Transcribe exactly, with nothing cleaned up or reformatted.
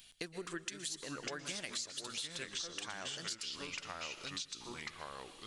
It would reduce an organic substance to protyle instantly.